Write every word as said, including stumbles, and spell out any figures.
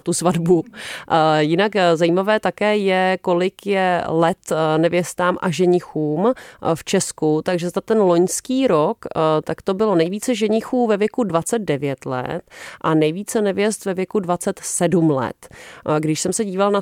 tu svatbu. Jinak zajímavé také je, kolik je let nevěstám a ženichům v Česku, takže za ten loňský rok, tak to bylo nejvíce ženichů ve věku dvacet devět let a nejvíce nevěst ve věku dvacet sedm let. Když jsem se díval na